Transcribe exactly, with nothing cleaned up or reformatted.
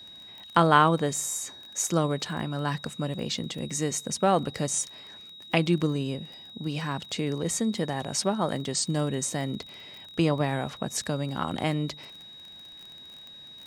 allow this slower time, a lack of motivation to exist as well, because I do believe we have to listen to that as well and just notice and be aware of what's going on. And